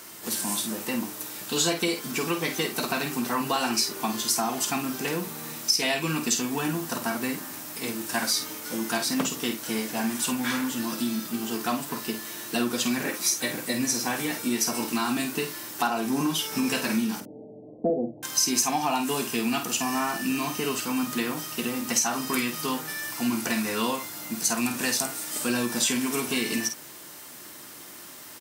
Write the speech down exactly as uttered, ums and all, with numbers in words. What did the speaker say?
desconoces del tema. Entonces hay que, yo creo que hay que tratar de encontrar un balance. Cuando se estaba buscando empleo, si hay algo en lo que soy bueno, tratar de educarse, educarse en eso que, que realmente somos buenos y, no, y, y nos educamos, porque la educación es, es necesaria y desafortunadamente para algunos nunca termina. Si estamos hablando de que una persona no quiere buscar un empleo, quiere empezar un proyecto como emprendedor, empezar una empresa, pues la educación yo creo que en